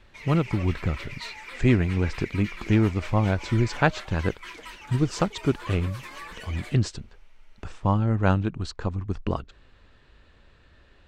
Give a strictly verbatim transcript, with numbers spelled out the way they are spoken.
One of the woodcutters, fearing lest it leap clear of the fire, threw his hatchet at it, and with such good aim that on the instant the fire around it was covered with blood.